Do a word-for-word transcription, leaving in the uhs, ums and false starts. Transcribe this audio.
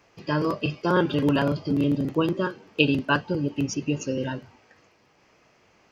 Estado estaban regulados teniendo en cuenta el impacto del principio federal.